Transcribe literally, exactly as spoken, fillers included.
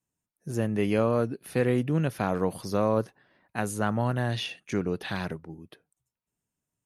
زنده یاد فریدون فرخزاد از زمانش جلوتر بود.